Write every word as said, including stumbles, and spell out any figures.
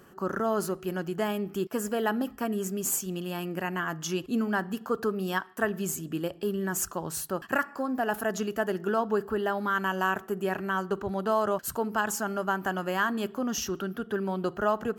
corroso, pieno di denti, che svela meccanismi simili a ingranaggi, in una dicotomia tra il visibile e il nascosto. Racconta la fragilità del globo e quella umana all'arte di Arnaldo Pomodoro, scomparso a novantanove anni e conosciuto in tutto il mondo proprio